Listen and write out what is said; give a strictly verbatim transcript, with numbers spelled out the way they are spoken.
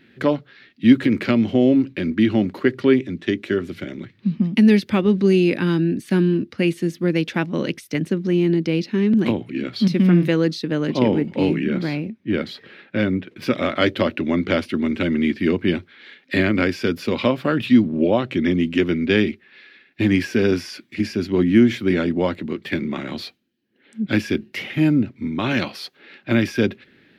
you can come home and be home quickly and take care of the family. Mm-hmm. And there's probably um, some places where they travel extensively in a daytime. Like oh, yes. To, mm-hmm. From village to village, oh, it would be. Oh, yes. Right. Yes. And so I talked to one pastor one time in Ethiopia, and I said, so how far do you walk in any given day? And he says, he says, well, usually I walk about ten miles. I said, ten miles? And I said,